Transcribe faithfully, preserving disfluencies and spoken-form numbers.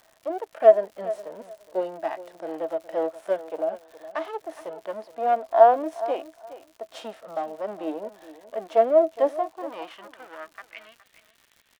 In the present instance, going back to the liver pill circular, I had the symptoms beyond all mistake, the chief among them being a general disinclination to work up any